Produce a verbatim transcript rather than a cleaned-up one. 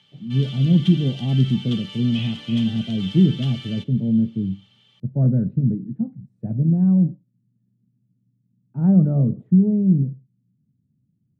I know people obviously say that three and a half, four and a half. I agree with that because I think Ole Miss is the far better team. But you're talking seven now. I don't know. Tulane.